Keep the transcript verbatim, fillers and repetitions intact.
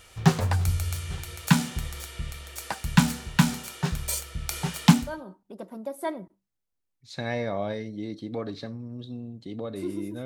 Vâng, đi chụp hình cho xinh. Sai rồi, vậy chị body xăm chị body nó